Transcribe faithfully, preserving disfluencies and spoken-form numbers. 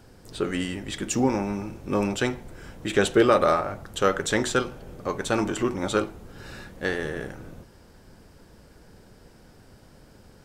Så vi, vi skal ture nogle, nogle ting. Vi skal have spillere, der tør kan tænke selv og kan tage nogle beslutninger selv. Øh,